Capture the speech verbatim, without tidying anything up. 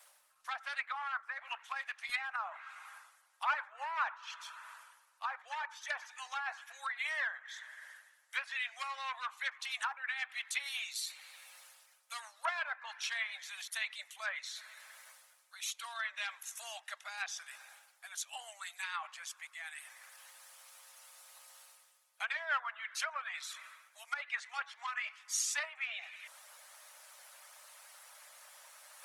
Prosthetic arms able to play the piano. I've watched. I've watched just in the last four years, visiting well over fifteen hundred amputees, the radical change that is taking place, restoring them full capacity, and it's only now just beginning. An era when utilities will make as much money saving